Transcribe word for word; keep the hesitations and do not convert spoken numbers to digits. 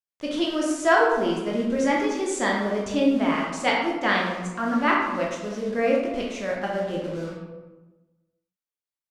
The king was so pleased that he presented his son with a tin bag set with diamonds, on the back of which was engraved the picture of a gigolo.